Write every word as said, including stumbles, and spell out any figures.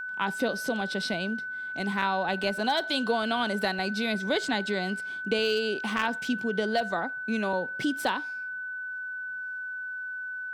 I felt so much ashamed. And how, I guess, another thing going on is that Nigerians, rich Nigerians, they have people deliver, you know, pizza